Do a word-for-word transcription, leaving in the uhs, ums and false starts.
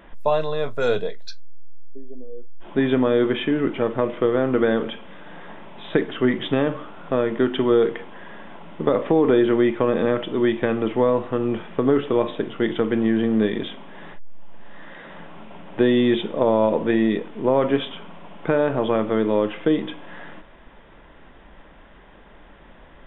Finally, a verdict. These are my, these are my overshoes, which I've had for around about six weeks now. I go to work about four days a week on it and out at the weekend as well, and for most of the last six weeks I've been using these. These are the largest pair, as I have very large feet.